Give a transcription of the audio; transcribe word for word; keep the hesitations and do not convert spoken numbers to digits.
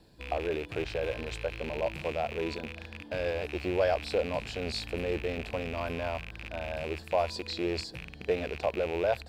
I really appreciate it and respect them a lot for that reason. Uh, if you weigh up certain options, for me being twenty-nine now, uh, with five, six years being at the top level left,